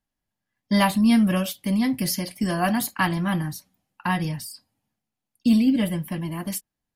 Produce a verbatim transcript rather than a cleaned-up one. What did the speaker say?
Las miembros tenían que ser ciudadanas alemanas, arias y libres de enfermedades.